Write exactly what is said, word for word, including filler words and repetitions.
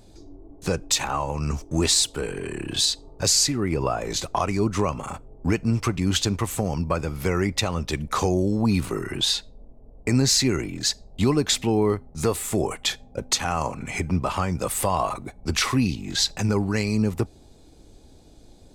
The Town Whispers, a serialized audio drama written, produced, and performed by the very talented Cole Weavers. In the series, you'll explore The Fort, a town hidden behind the fog, the trees, and the reign of the